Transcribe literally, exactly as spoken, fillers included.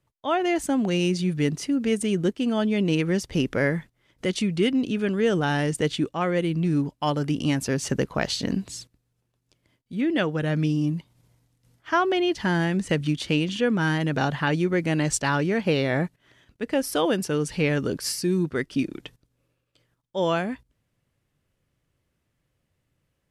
Are there some ways you've been too busy looking on your neighbor's paper that you didn't even realize that you already knew all of the answers to the questions? You know what I mean. How many times have you changed your mind about how you were going to style your hair because so-and-so's hair looks super cute? Or